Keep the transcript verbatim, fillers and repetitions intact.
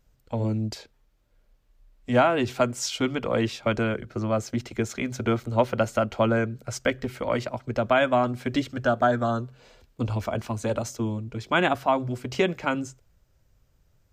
Und ja, ich fand es schön, mit euch heute über sowas Wichtiges reden zu dürfen. Hoffe, dass da tolle Aspekte für euch auch mit dabei waren, für dich mit dabei waren. Und hoffe einfach sehr, dass du durch meine Erfahrung profitieren kannst.